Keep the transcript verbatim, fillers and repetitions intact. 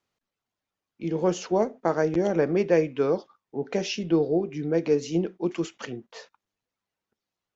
Il reçoit par ailleurs la médaille d'or au Kashidō-rō du magazine Autosprint.